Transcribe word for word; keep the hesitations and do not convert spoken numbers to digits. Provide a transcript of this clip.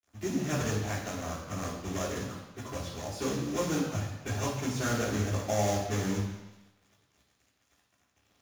didn't have an impact on our, on our blood and the cholesterol. So it wasn't a, the health concern that we had all been